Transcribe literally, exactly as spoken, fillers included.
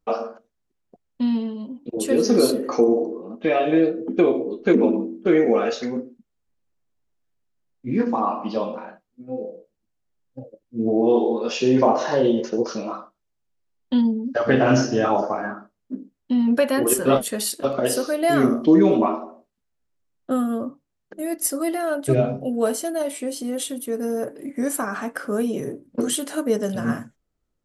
嗯，我觉确得这个实是。口，对啊，因为对我对我对于我来说，语法比较难，因为我我我学语法太头疼了，嗯要背单词也好烦呀。嗯，背单词了，我觉得确实还词汇量。是多用吧。嗯，因为词汇量就对啊，我现在学习是觉得语法还可以，不是特别的难。嗯。